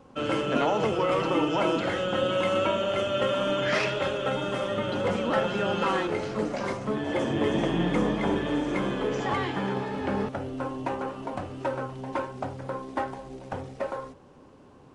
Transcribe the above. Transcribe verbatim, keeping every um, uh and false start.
And all the world will wonder. Are you out of your mind?